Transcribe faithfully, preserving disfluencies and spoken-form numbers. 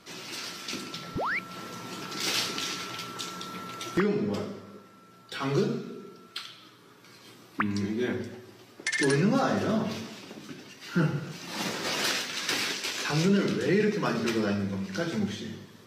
이건 뭐야? 당근? 음 이게 또 있는 거 아니야? 당근을 왜 이렇게 많이 들고 다니는 겁니까, 진국 씨?